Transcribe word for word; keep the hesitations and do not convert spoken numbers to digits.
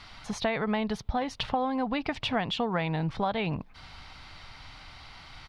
The state remained displaced following a week of torrential rain and flooding.